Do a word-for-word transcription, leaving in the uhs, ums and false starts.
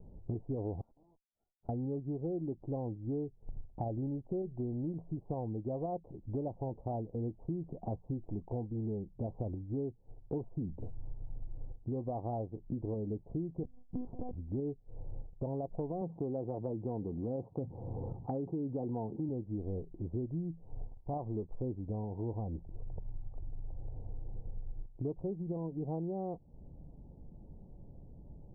M. Rohan a inauguré le plan lié à l'unité de mille six cents mégawatts de la centrale électrique à cycle combiné d'Assalouillé au sud. Le barrage hydroélectrique dans la province de l'Azerbaïdjan de l'Ouest a été également inauguré jeudi par le président Rouhani. Le président iranien